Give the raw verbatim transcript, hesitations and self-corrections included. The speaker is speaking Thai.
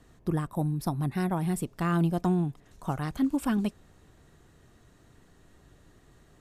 ตุลาคมสองพันห้าร้อยห้าสิบเก้านี่ก็ต้องขอลาท่านผู้ฟังไป